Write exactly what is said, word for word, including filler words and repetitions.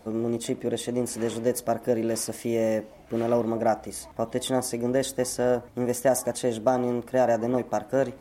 în municipiul reședință de județ parcările să fie până la urmă gratis. Poate cineva se gândește să investească acești bani în crearea de noi parcări,